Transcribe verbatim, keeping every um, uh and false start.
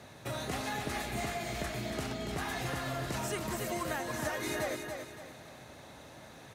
sikufuna ngizalile